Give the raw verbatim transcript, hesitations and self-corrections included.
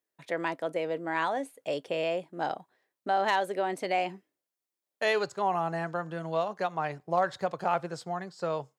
Doctor Michael David Morales, a k a. Mo. Mo, how's it going today? Hey, what's going on, Amber? I'm doing well. Got my large cup of coffee this morning, so